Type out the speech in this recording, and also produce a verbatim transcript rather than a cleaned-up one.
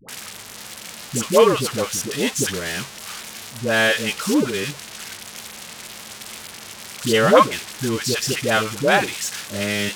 some photos are posted to Instagram that included Kiera Hogan, who had just kicked out of the Baddies. And